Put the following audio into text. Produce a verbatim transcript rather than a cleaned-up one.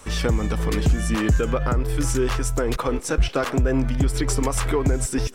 wenn man davon nicht visiert, aber an für sich ist dein Konzept stark. In deinen Videos trägst du Maske und nennst dich